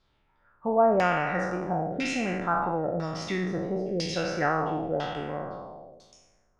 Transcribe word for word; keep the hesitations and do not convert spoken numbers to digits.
Hawaii art has become increasingly popular among students of history and sociology throughout the world.